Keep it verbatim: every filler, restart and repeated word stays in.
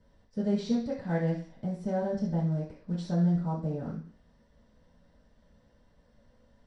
So they shipped at Cardiff and sailed out to Benwick, which some men called Bayonne.